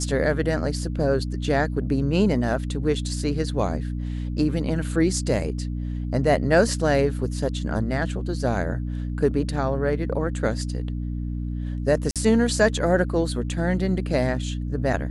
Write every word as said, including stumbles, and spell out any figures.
Lester evidently supposed that Jack would be mean enough to wish to see his wife, even in a free state, and that no slave with such an unnatural desire could be tolerated or trusted. That the sooner such articles were turned into cash, the better.